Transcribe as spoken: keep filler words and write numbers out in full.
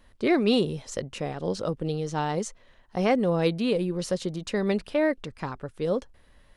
"Dear me," said Traddles, opening his eyes. "I had no idea you were such a determined character, Copperfield."